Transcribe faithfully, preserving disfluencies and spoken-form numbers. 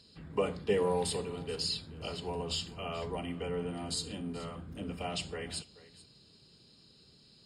but they were also doing this as well as uh, running better than us in the in the fast breaks.